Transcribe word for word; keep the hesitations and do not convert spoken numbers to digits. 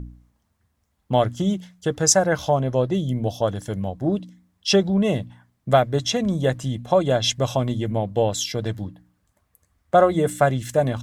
مارکی که پسر خانواده‌ای مخالف ما بود، چگونه و به چه نیتی پایش به خانه ما باز شده بود؟ برای فریفتن